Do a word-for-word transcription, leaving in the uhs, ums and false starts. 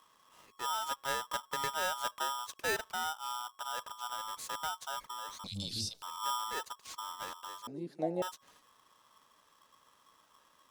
Их на нет.